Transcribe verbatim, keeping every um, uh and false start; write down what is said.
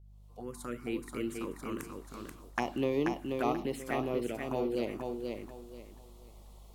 Also heaps insults on it. At noon, darkness came over the whole land.